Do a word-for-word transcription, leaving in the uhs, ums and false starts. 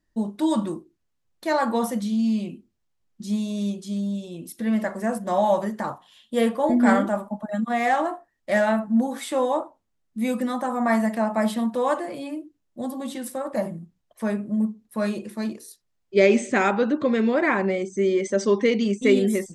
por tudo, que ela gosta de, de, de experimentar coisas novas e tal. E aí, como o cara não Uhum. estava acompanhando ela, ela murchou, viu que não estava mais aquela paixão toda e um dos motivos foi o término. Foi, mu- foi, foi isso. E aí, sábado, comemorar, né? Esse, essa solteirice aí. Isso.